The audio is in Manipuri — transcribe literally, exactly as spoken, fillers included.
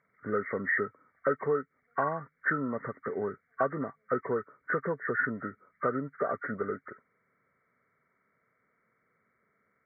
ꯂꯩꯐꯝꯁꯦ ꯑꯩꯈꯣꯏ ꯑꯥ ꯆꯤꯡ ꯃꯊꯛꯇ ꯑꯣꯏ ꯑꯗꯨꯅ ꯑꯩꯈꯣꯏ ꯆꯠꯊꯣꯛ ꯆꯠꯁꯤꯟꯗꯤ ꯀꯔꯤꯝꯇ ꯑꯀꯤꯕ ꯂꯩꯇꯦ